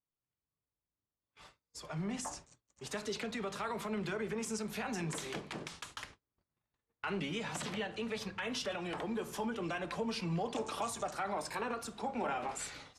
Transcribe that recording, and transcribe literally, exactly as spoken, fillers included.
So ein Mist. Ich dachte, ich könnte die Übertragung von dem Derby wenigstens im Fernsehen sehen. Andi, hast du wieder an irgendwelchen Einstellungen rumgefummelt, um deine komischen Motocross-Übertragungen aus Kanada zu gucken, oder was?